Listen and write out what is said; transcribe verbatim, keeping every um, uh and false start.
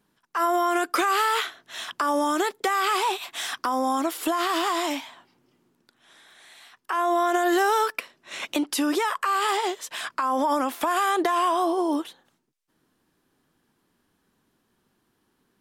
I wanna cry, I wanna die, I wanna fly. I wanna look into your eyes, I wanna find out.